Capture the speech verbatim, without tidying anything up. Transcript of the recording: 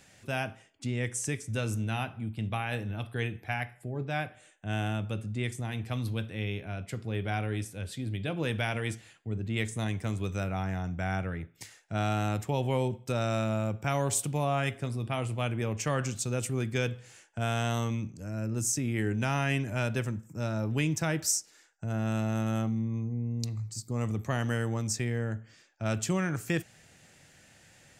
That D X six does not. You can buy an upgraded pack for that, uh, but the D X nine comes with a uh, triple A batteries, uh, excuse me, double A batteries, where the D X nine comes with that ion battery. Uh, twelve volt uh, power supply, comes with a power supply to be able to charge it, so that's really good. Um, uh, let's see here, nine uh, different uh, wing types. Um, just going over the primary ones here. Uh, two hundred fifty